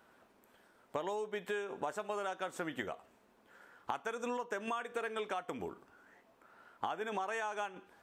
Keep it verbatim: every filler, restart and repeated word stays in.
പ്രലോഭിപ്പിച്ച് വശംവദരാക്കാൻ ശ്രമിക്കുക, അത്തരത്തിലുള്ള തെമ്മാടിത്തരങ്ങൾ കാട്ടുമ്പോൾ അതിന് മറയാകാൻ